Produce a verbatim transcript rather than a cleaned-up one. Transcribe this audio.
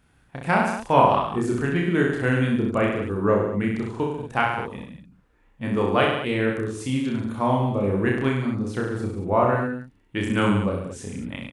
A cat's paw is a particular turn in the bight of a rope made to hook a tackle in, and the light air perceived in a calm by a rippling on the surface of the water is known by the same name.